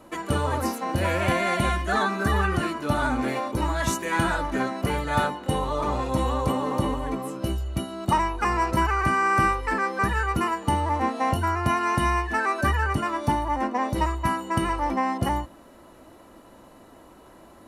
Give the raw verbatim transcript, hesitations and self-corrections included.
Toți le Domnului, Doamne, cum așteaptă pe la porți.